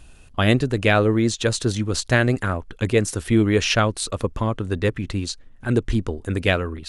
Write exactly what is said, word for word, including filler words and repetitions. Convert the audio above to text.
I entered the galleries just as you were standing out against the furious shouts of a part of the deputies and the people in the galleries.